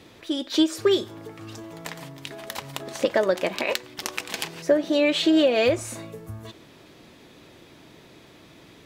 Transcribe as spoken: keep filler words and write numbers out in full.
Peachy Sweet. Let's take a look at her. So here she is.